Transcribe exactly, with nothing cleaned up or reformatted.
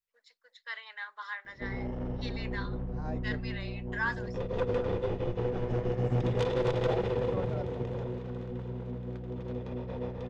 कुछ कुछ करे ना, बाहर ना जाए, अकेले ना, घर में रहे, डरा दो इसे।